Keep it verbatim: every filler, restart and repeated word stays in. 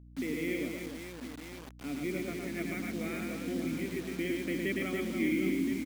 Pereira, a vila está sendo evacuada, com o índice de P T para onde ir.